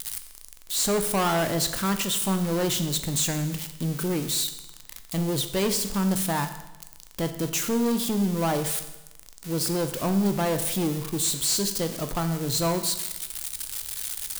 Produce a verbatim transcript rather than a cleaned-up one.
so far as conscious formulation is concerned in Greece, and was based upon the fact that the truly human life was lived only by a few who subsisted upon the results